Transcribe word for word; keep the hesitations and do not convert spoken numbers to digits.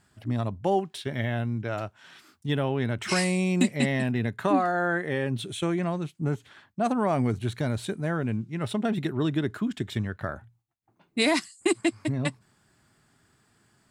to me on a boat and, uh, you know, in a train and in a car. And so, you know, there's, there's nothing wrong with just kind of sitting there and, and, you know, sometimes you get really good acoustics in your car. Yeah. You know?